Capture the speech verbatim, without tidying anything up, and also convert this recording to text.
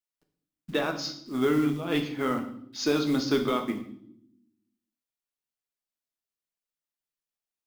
"That's very like her," says Mister Guppy.